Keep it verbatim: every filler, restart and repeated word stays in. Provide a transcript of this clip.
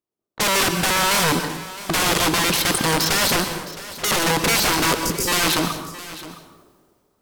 Comandament de la Revolució Francesa i la represa de Mesa.